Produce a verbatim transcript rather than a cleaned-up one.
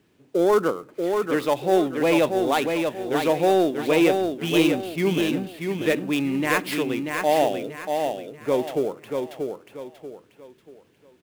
order. Order. There's a whole There's way a whole of life. Way of There's life. a whole There's way, a whole of being way of human, human that we naturally, that we naturally all, all go toward. Go toward. Go toward. Go toward.